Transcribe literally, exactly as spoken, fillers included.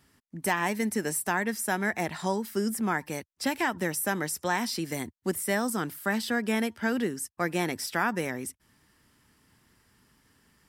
Dive into the start of summer at Whole Foods Market. Check out their Summer Splash event with sales on fresh organic produce, organic strawberries,